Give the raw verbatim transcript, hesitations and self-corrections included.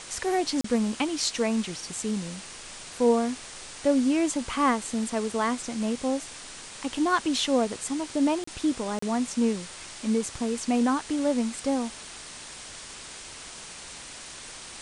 discourages bringing any strangers to see me. For, though years have passed since I was last at Naples, I cannot be sure that some of the many people I once knew in this place may not be living still.